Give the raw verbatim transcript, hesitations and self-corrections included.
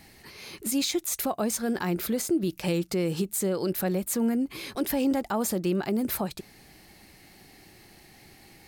Sie schützt vor äußeren Einflüssen wie Kälte, Hitze und Verletzungen und verhindert außerdem einen Feuchtigkeitsverlust.